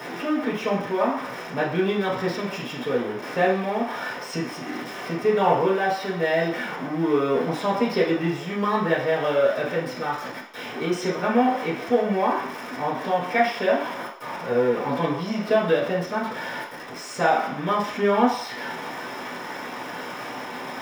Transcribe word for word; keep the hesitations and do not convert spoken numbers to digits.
Le terme que tu emploies m'a donné une impression que tu tutoyais. Tellement c'était dans le relationnel où euh, on sentait qu'il y avait des humains derrière euh, Up and Smart. Et c'est vraiment, et pour moi, en tant qu'acheteur, euh, en tant que visiteur de Up and Smart, ça m'influence